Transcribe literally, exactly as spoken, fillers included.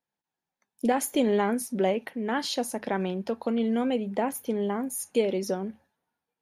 Dustin Lance Black nasce a Sacramento con il nome di Dustin Lance Garrison.